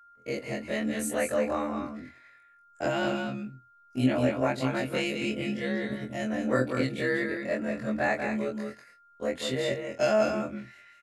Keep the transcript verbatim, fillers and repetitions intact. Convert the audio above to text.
it had been just like a long, um, you know, like watching my fave be injured and then work injured and then come back and look like shit. Um,